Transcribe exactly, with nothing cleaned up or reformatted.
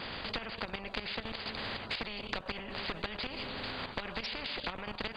minister of communications Shri Kapil Sibal जी और विशेष आमंत्रित